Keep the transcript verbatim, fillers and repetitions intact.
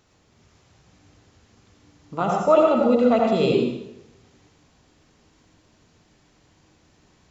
Во сколько будет хоккей?